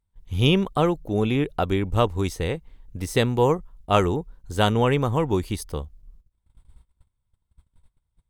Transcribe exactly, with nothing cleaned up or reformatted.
হিম আৰু কুঁৱলীৰ আবিৰ্ভাৱ হৈছে ডিচেম্বৰ আৰু জানুৱাৰী মাহৰ বৈশিষ্ট্য।